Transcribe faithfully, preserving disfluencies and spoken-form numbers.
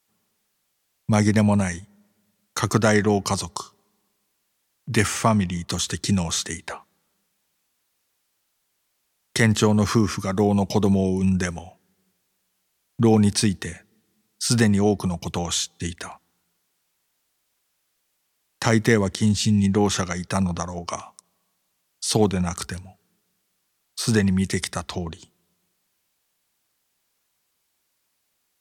紛れもない拡大老家族、デフファミリーとして機能していた。堅調の夫婦が老の子供を産んでも、老についてすでに多くのことを知っていた。大抵は近親に老者がいたのだろうが、そうでなくても、すでに見てきた通り、